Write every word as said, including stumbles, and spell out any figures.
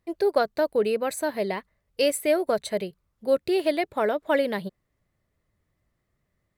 କିନ୍ତୁ ଗତ କୋଡ଼ିଏ ବର୍ଷ ହେଲା ଏ ସେଓ ଗଛରେ ଗୋଟିଏ ହେଲେ ଫଳ ଫଳି ନାହିଁ ।